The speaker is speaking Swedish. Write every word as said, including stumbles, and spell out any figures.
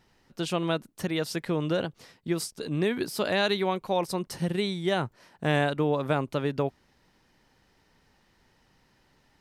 med tre sekunder. Just nu så är det Johan Karlsson trea. Eh, då väntar vi dock